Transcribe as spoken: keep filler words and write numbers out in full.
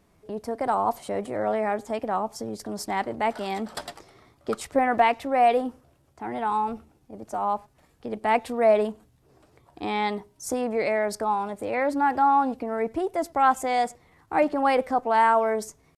You took it off, showed you earlier how to take it off, so you're just going to snap it back in. Get your printer back to ready, turn it on if it's off, get it back to ready, and see if your error's gone. If the error's not gone, you can repeat this process, or you can wait a couple hours